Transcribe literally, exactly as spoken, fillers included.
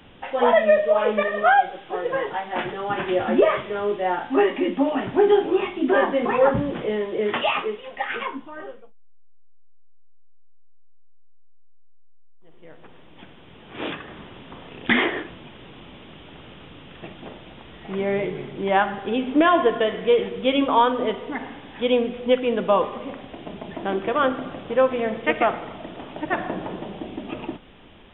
explaining why you is a part of it. I have no idea. I yes. don't know that. What a good boy. Where are those nasty bugs? It's important and it's, yes, it's, you got it's part of the... Here. You're, yeah, he smells it, but get, get him on, it's, get him sniffing the boat. Um, come on, get over here, check up. Check up.